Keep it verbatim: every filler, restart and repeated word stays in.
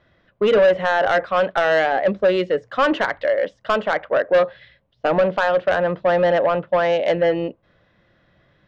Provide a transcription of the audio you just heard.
We'd always had our con our uh, employees as contractors, contract work. Well, someone filed for unemployment at one point, and then